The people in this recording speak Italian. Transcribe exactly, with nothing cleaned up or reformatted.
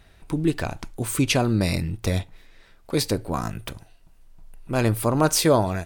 pubblicata ufficialmente. Questo è quanto. Bella informazione.